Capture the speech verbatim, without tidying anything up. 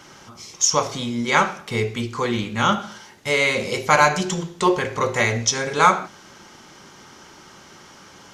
sua figlia, che è piccolina, e, e farà di tutto per proteggerla.